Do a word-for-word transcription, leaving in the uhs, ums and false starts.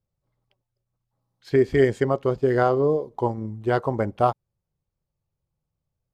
Sí, sí, encima tú has llegado con, ya con ventaja.